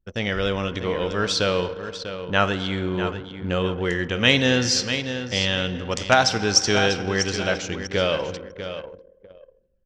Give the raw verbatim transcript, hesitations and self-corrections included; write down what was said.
the thing I really wanted to go over. So now that you know where your domain is and what the password is to it, where does it actually go?